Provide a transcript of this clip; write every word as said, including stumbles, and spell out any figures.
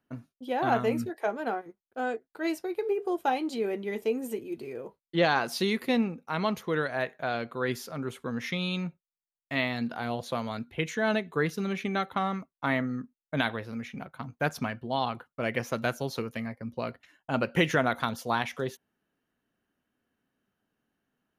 Yeah, thanks Um, for coming on. Uh, Grace, where can people find you and your things that you do? Yeah, so you can. I'm on Twitter at uh, Grace underscore Machine, and I also am on Patreon at grace in the machine dot com. I'm uh, not grace in the machine dot com. That's my blog, but I guess that, that's also a thing I can plug. Uh, but patreon dot com slash Grace.